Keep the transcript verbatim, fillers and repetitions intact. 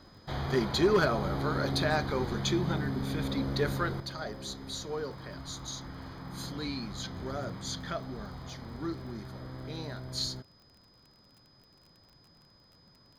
They do, however, attack over two hundred fifty different types of soil pests: fleas, grubs, cutworms, root weevil, ants,